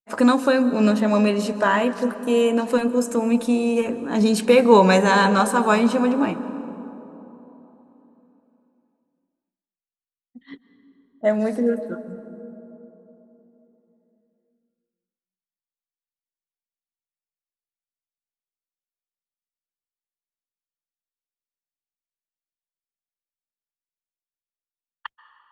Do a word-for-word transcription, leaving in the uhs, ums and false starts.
Porque não foi, não chamamos ele de pai, porque não foi um costume que a gente pegou, mas a nossa avó a gente chama de mãe. É muito gostoso.